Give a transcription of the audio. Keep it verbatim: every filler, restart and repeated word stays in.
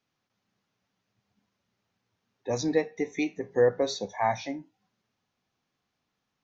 Doesn't it defeat the purpose of hashing?